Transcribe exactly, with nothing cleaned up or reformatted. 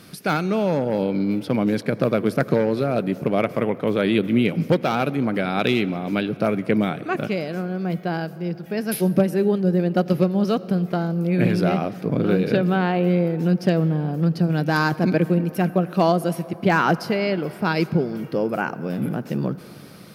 Quest'anno insomma mi è scattata questa cosa di provare a fare qualcosa io di mio, un po' tardi magari, ma meglio tardi che mai. Ma eh. che non è mai tardi, tu pensa che un paese secondo è diventato famoso a ottanta anni, esatto, non c'è mai, non c'è una, non c'è una data per cui iniziare qualcosa, se ti piace lo fai, punto, bravo, infatti è molto